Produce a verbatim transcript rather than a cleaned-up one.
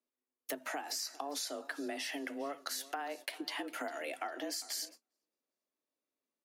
The press also commissioned works by contemporary artists.